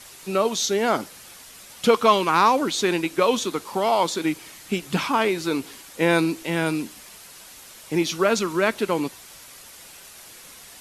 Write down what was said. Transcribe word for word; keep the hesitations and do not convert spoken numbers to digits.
no sin, took on our sin, and he goes to the cross and he, he dies and and and and he's resurrected on the